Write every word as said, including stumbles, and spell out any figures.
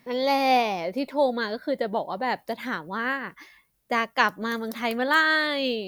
นั่นแหละ ที่โทรมา ก็คือจะบอกว่าแบบ จะถามว่า จะกลับมาเมืองไทยเมื่อไร?